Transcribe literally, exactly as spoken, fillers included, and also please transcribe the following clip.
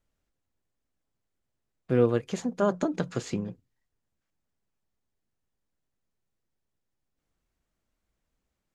Pero ¿por qué son todos tontos, pues sí?